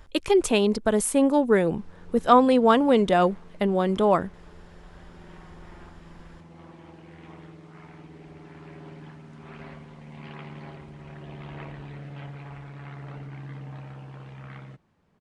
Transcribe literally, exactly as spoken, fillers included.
It contained but a single room, with only one window and one door.